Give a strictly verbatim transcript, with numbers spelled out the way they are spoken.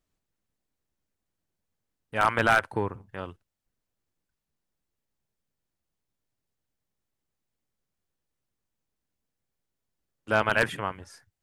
يا عم لاعب كورة يلا. لا ما لعبش مع ميسي.